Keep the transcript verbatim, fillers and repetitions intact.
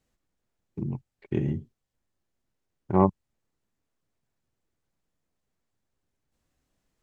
Ok. No,